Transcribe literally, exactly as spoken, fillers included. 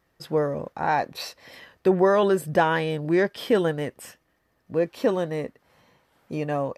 world. I, the world is dying. We're killing it. We're killing it. You know,